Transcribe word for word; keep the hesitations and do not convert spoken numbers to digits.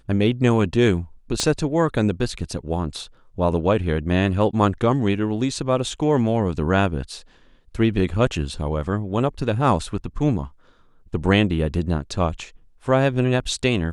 I made no ado, but set to work on the biscuits at once, while the white-haired man helped Montgomery to release about a score more of the rabbits. Three big hutches, however, went up to the house with the puma. The brandy I did not touch, for I have been an abstainer